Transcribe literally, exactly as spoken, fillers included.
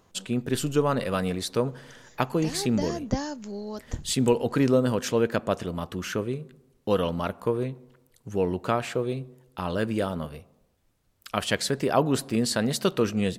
prisudzované evanjelistom ako ich symboly. Symbol okrídleného človeka patril Matúšovi, orol Markovi, vol Lukášovi a lev Jánovi. Avšak svätý Augustín sa nestotožňuje s